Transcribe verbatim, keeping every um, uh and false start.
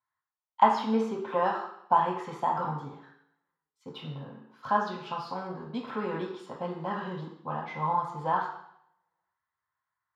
Assumer ses pleurs paraît que c'est ça grandir. C'est une euh, phrase d'une chanson de Big Flo et Oli qui s'appelle La vraie vie. Voilà, je rends à César.